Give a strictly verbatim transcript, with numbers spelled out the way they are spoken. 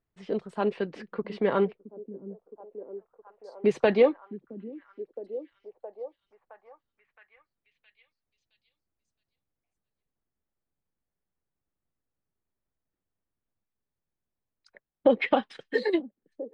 Was ich interessant finde, gucke ich mir an. Wie ist es bei dir? Oh Gott.